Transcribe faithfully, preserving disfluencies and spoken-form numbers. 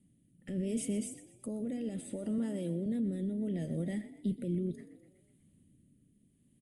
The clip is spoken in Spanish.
A veces cobra la forma de una mano voladora y peluda.